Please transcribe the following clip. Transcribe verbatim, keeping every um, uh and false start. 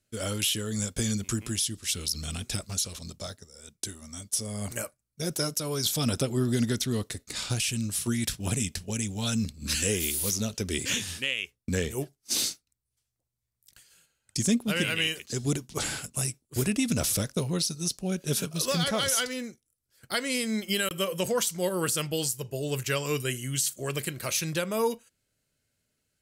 I was sharing that pain in the pre-pre super shows, and man, I tapped myself on the back of the head too. And that's, uh, yep. that, that's always fun. I thought we were going to go through a concussion free twenty twenty-one. Nay, was not to be. Nay. Nay. Nope. Do you think we I could, mean, I mean, it would it, like, would it even affect the horse at this point if it was concussed? I, I, I mean, I mean, you know, the, the horse more resembles the bowl of Jell-O they use for the concussion demo.